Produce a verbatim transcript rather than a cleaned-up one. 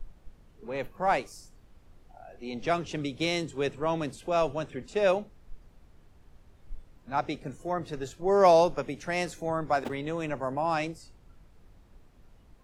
the way of Christ. Uh, the injunction begins with Romans twelve, one through two. Not be conformed to this world, but be transformed by the renewing of our minds,